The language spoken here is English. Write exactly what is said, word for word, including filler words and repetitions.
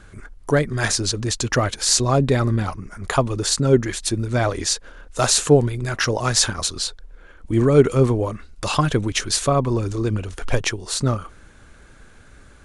Great masses of this detritus slide down the mountain and cover the snowdrifts in the valleys, thus forming natural ice houses. We rode over one, the height of which was far below the limit of perpetual snow.